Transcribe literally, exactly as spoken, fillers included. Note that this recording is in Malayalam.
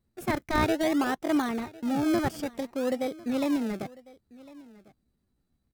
സർക്കാരുകൾ മാത്രമാണ് മൂന്ന് വർഷത്തിൽ കൂടുതൽ നിലനിന്നത്.